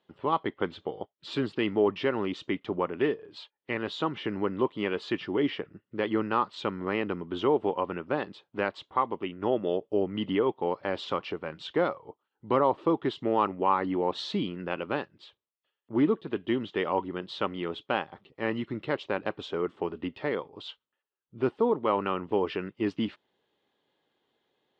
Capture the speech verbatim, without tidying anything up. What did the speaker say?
Anthropic principle, since they more generally speak to what it is, an assumption when looking at a situation that you're not some random observer of an event that's probably normal or mediocre as such events go, but are focused more on why you are seeing that event. We looked at the doomsday argument some years back, and you can catch that episode for the details. The third well-known version is the